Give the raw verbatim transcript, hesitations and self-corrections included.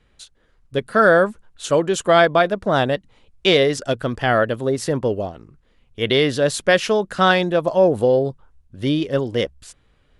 The curve, so described by the planet, is a comparatively simple one. It is a special kind of oval, the ellipse.